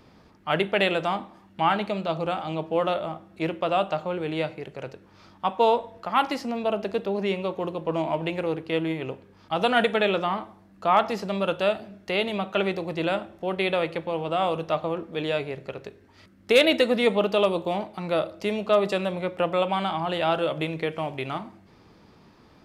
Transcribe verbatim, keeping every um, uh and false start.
அடிப்படையில் தான் மாணிக்கம் தாகூரை அங்கே போட இருப்பதாக தகவல் வெளியாகி இருக்கிறது. அப்போது கார்த்தி சிதம்பரத்துக்கு தொகுதி எங்கே கொடுக்கப்படும் அப்படிங்கிற ஒரு கேள்வியும் எழும். அதன் அடிப்படையில் தான் கார்த்தி சிதம்பரத்தை தேனி மக்களவை தொகுதியில் போட்டியிட வைக்க போவதாக ஒரு தகவல் வெளியாகி இருக்கிறது. தேனி தொகுதியை பொறுத்தளவுக்கும் அங்கே திமுகவை சேர்ந்த மிக பிரபலமான ஆள் யார் அப்படின்னு கேட்டோம் அப்படின்னா